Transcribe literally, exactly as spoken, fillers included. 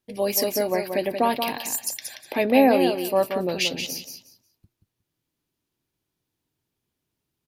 voiceover work for the broadcast, primarily for promotions.